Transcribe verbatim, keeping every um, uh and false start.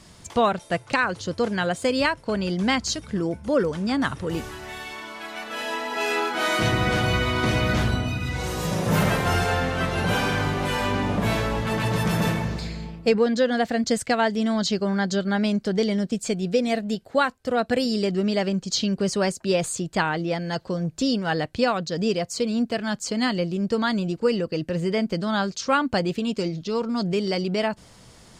Sport calcio torna alla Serie A con il match clou Bologna-Napoli. E buongiorno da Francesca Valdinoci con un aggiornamento delle notizie di venerdì quattro aprile duemilaventicinque su S B S Italian. Continua la pioggia di reazioni internazionali all'indomani di quello che il presidente Donald Trump ha definito il giorno della liberazione